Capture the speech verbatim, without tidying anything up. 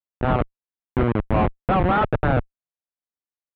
Not allowed to have